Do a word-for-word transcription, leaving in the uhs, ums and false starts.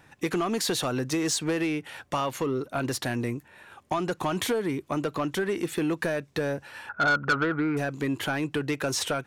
Economic sociology is very powerful understanding. On the contrary, on the contrary, if you look at uh, uh, the way we have been trying to deconstruct